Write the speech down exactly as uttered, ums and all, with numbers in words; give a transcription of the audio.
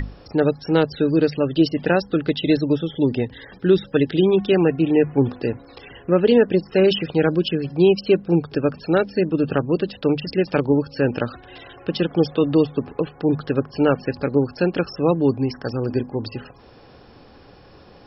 На вакцинацию выросла в десять раз только через госуслуги, плюс в поликлинике мобильные пункты. Во время предстоящих нерабочих дней все пункты вакцинации будут работать, в том числе в торговых центрах. Подчеркну, что доступ в пункты вакцинации в торговых центрах свободный, сказал Игорь Кобзев.